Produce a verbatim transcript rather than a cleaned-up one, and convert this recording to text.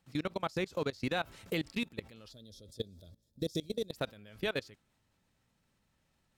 De uno coma seis obesidad, el triple que en los años ochenta. De seguir en esta tendencia de seguir